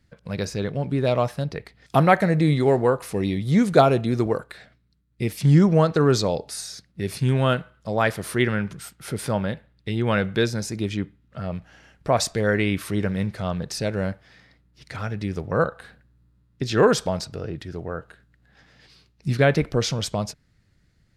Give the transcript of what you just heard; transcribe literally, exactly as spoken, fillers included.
Like I said, it won't be that authentic. I'm not going to do your work for you. You've got to do the work. If you want the results, if you want a life of freedom and f- fulfillment, and you want a business that gives you um, prosperity, freedom, income, et cetera, you got to do the work. It's your responsibility to do the work. You've got to take personal responsibility.